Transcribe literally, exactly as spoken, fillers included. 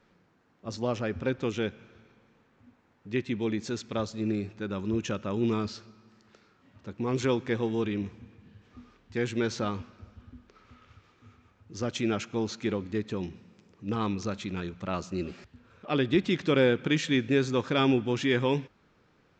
A zvlášť aj preto, že deti boli cez prázdniny, teda vnúčata u nás, tak manželke hovorím, težme sa, začína školský rok deťom, nám začínajú prázdniny. Ale deti, ktoré prišli dnes do chrámu Božieho,